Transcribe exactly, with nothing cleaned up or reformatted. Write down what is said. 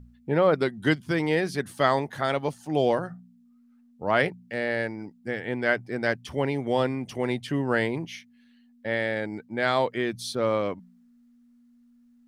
You know, the good thing is it found kind of a floor, right? And in that in that twenty-one, twenty-two range. And now it's uh,